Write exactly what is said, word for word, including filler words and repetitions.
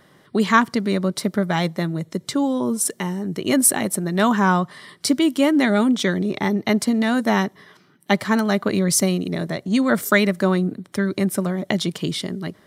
We have to be able to provide them with the tools and the insights and the know-how to begin their own journey and, and to know that, I kind of like what you were saying, you know, that you were afraid of going through insular education. Like